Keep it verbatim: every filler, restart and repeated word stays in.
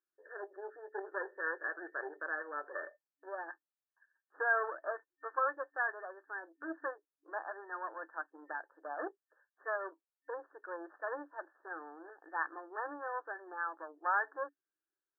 kind of goofy things I share with everybody, but I love it. Yeah. So if, before we get started, I just want to briefly let everyone know what we're talking about today. So basically, studies have shown that millennials are now the largest